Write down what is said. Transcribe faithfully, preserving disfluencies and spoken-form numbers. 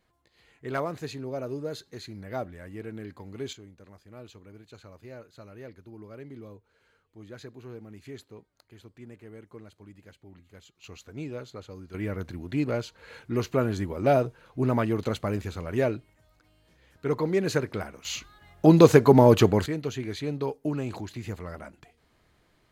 El avance, sin lugar a dudas, es innegable. Ayer en el Congreso Internacional sobre Brecha Salarial que tuvo lugar en Bilbao, pues ya se puso de manifiesto que esto tiene que ver con las políticas públicas sostenidas, las auditorías retributivas, los planes de igualdad, una mayor transparencia salarial. Pero conviene ser claros. Un doce coma ocho por ciento sigue siendo una injusticia flagrante.